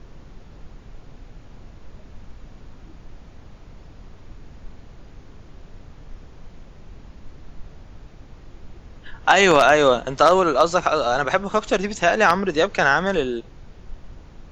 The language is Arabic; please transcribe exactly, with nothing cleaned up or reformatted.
ايوه ايوه، انت اول قصدك، انا بحب اكتر دي بتهيألي عمرو دياب كان عامل ال...